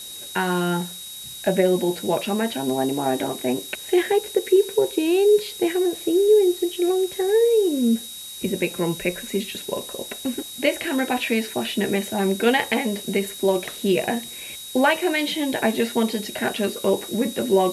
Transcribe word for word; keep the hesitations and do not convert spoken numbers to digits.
are available to watch on my channel anymore, I don't think. Say hi to the people, Ginge. They haven't seen you in such a long time. He's a bit grumpy because he's just woke up. This camera battery is flashing at me, so I'm gonna end this vlog here. Like I mentioned, I just wanted to catch us up with the vlog